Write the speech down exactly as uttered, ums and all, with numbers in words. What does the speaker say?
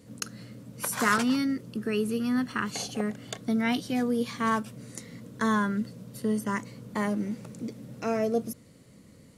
stallion grazing in the pasture. Then right here we have, um, so there's that, um, our lips.